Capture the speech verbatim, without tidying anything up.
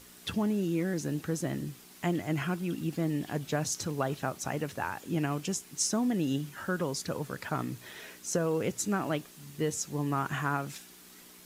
twenty years in prison. And and how do you even adjust to life outside of that? You know, just so many hurdles to overcome. So it's not like this will not have